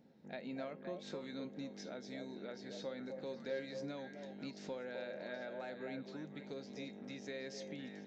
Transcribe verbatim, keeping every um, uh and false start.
Uh, in our code, so you don't need, as you as you saw in the code, there is no need for a, a library include, because the, this A S P